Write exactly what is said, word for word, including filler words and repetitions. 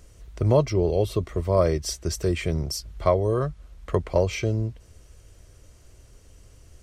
The module also provides the station's power, propulsion,